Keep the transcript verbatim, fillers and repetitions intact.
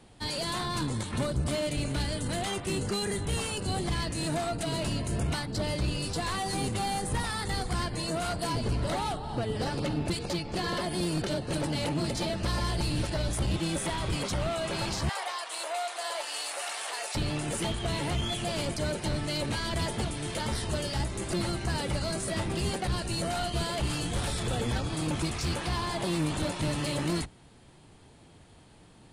वो तेरी मलमल की कुर्ती गुलाबी हो गई, मंचली चाल के नवाबी हो गई। ओ पलंग पिचकारी जो तूने मुझे मारी, तो सीधी सादी छोड़ी शराबी हो गई। जींस पहन के जो तूने मारा तुमका, वो लट्टू पड़ोसन की भाभी हो गई। पलंग पिचकारी जो तूने